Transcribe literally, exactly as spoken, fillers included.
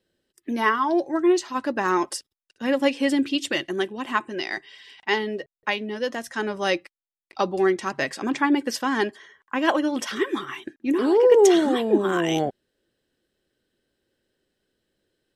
now we're going to talk about kind of like his impeachment and like what happened there. And I know that that's kind of like a boring topic, so I'm going to try and make this fun. I got like a little timeline. You know, like a good timeline.